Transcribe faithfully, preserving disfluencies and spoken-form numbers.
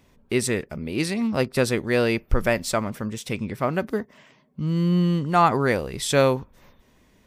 is it amazing? Like, does it really prevent someone from just taking your phone number? Mm, not really. So